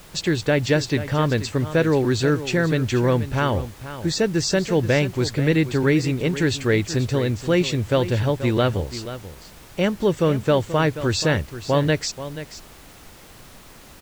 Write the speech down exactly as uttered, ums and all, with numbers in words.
Investors digested comments from Federal Reserve Chairman Jerome Powell, who said the central bank was committed to raising interest rates until inflation fell to healthy levels. Amplifone fell five percent, while Next